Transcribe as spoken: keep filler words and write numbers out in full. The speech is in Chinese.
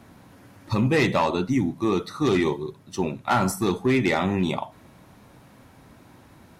彭贝岛的第五个特有种暗色灰椋鸟。